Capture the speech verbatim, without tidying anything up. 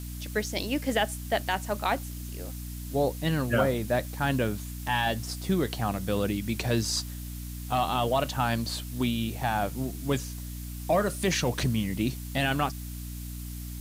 one hundred percent you, because that's that that's how God sees you. Well, in a yeah. way, that kind of adds to accountability, because uh, a lot of times we have with artificial community, and I'm not